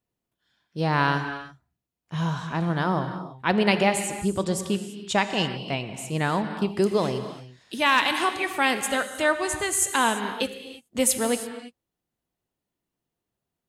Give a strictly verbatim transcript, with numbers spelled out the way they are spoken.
Yeah. Oh, I don't know. I mean, I guess people just keep checking things, you know, keep Googling. Yeah, and help your friends. There, there was this, um, it, this really